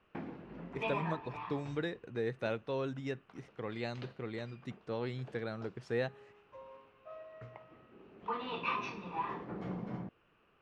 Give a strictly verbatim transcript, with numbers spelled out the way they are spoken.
esta misma Mira, costumbre de estar todo el día scrolleando, scrolleando TikTok, Instagram, lo que sea. 문이 닫힙니다.